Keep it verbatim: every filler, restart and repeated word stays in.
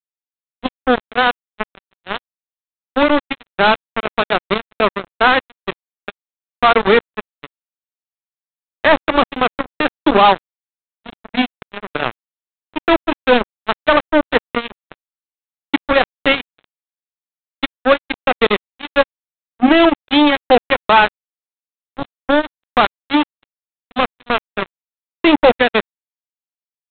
foram utilizados para pagamento da vantagem para o erro. Essa é uma afirmação textual do jurídico no Brasil. Então, portanto, aquela competência que foi aceita, que foi estabelecida, não tinha qualquer base. Os pontos partidos, uma afirmação sem qualquer resposta.